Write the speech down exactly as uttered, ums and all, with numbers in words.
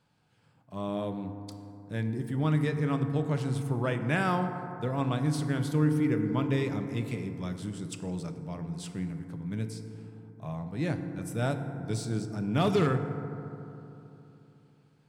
Um, and if you want to get in on the poll questions for right now, they're on my Instagram story feed every Monday. I'm A K A Black Zeus. It scrolls at the bottom of the screen every couple minutes. Um, but yeah, that's that. This is another